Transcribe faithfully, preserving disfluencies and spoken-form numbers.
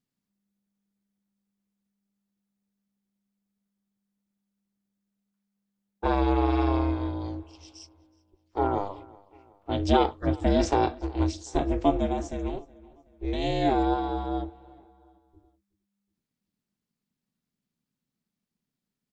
Euh, alors, on va dire, le feuillet, ça, ça dépend de la saison, mais euh,